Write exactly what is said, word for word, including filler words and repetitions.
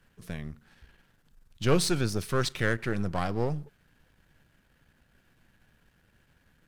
thing. Joseph is the first character in the Bible